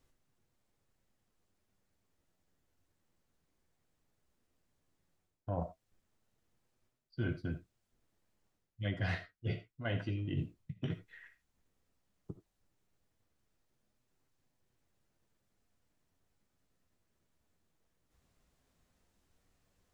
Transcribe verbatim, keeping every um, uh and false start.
哦，是是，那个也卖精灵。